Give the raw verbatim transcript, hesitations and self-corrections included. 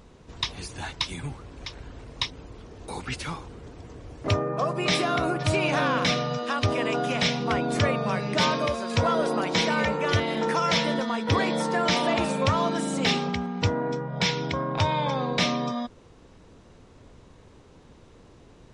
Is that you? Obito? Obito Uchiha! I'm gonna get my trademark goggles as well as my Sharingan carved into my great stone face for all to see.